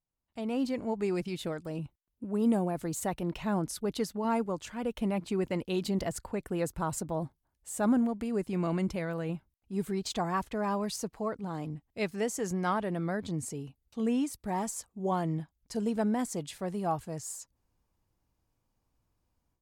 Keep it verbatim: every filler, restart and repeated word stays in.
An agent will be with you shortly. We know every second counts, which is why we'll try to connect you with an agent as quickly as possible. Someone will be with you momentarily. You've reached our after-hours support line. If this is not an emergency, please press one to leave a message for the office.